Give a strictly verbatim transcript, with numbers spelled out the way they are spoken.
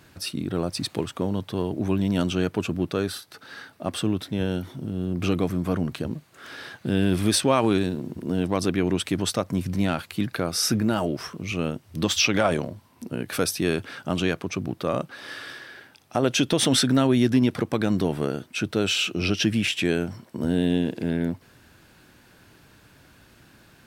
Relacji z Polską, no to uwolnienie Andrzeja Poczobuta jest absolutnie brzegowym warunkiem. Wysłały władze białoruskie w ostatnich dniach kilka sygnałów, że dostrzegają kwestię Andrzeja Poczobuta. Ale czy to są sygnały jedynie propagandowe, czy też rzeczywiście